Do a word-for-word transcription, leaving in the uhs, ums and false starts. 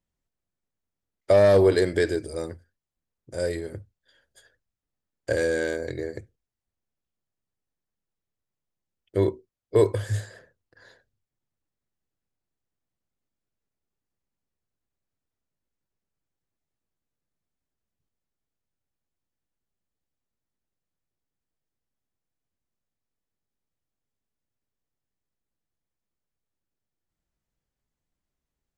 اه والامبيدد اه. ايوه. آه جميل. أوه. أوه.